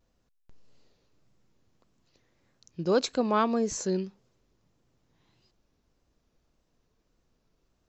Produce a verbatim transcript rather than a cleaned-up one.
дочка мама и сын